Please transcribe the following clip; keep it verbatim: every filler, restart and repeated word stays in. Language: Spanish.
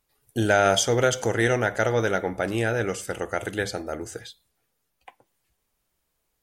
Las obras corrieron a cargo de la Compañía de los Ferrocarriles Andaluces.